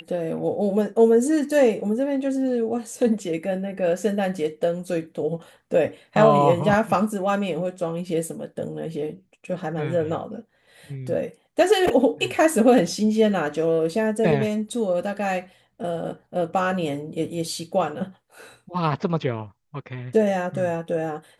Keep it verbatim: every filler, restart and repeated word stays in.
对，我我们我们是对我们这边就是万圣节跟那个圣诞节灯最多，对，还有人哦，家房子外面也会装一些什么灯那些，就还蛮热对，闹的。嗯，对，但是我一开始会很新鲜啦，就现在在这对，边住了大概呃呃八年，也也习惯了。哇，这么久，OK，对啊，对嗯啊，对啊。